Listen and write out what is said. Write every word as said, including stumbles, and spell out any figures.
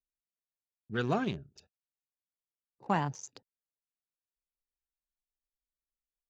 Reliant. Quest.